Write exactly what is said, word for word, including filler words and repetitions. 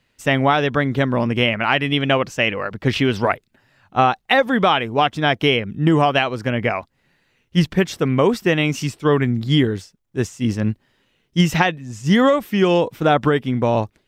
saying, why are they bringing Kimbrel in the game? And I didn't even know what to say to her because she was right. Uh, everybody watching that game knew how that was going to go. He's pitched the most innings he's thrown in years this season. He's had zero feel for that breaking ball.